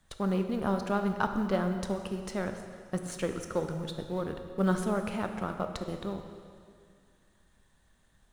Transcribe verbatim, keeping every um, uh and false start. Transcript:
One evening I was driving up and down Torquay Terrace, as the street was called in which they boarded, when I saw a cab drive up to their door.